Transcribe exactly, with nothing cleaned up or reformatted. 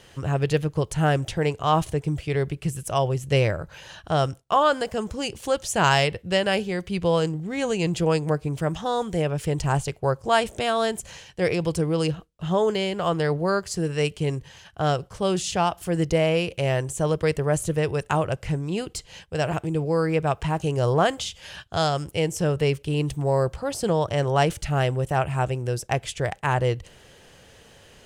have a difficult time turning off the computer because it's always there. Um, on the complete flip side, then I hear people and really enjoying working from home. They have a fantastic work-life balance. They're able to really hone in on their work so that they can uh, close shop for the day and celebrate the rest of it without a commute, without having to worry about packing a lunch. Um, and so they've gained more personal and lifetime without having those extra added